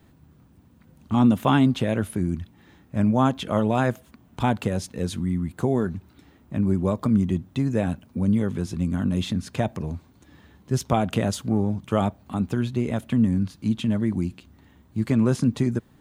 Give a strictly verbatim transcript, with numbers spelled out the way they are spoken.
on the fine Chatter Food and watch our live podcast as we record, and we welcome you to do that when you're visiting our nation's capital. This podcast will drop on Thursday afternoons each and every week. You can listen to the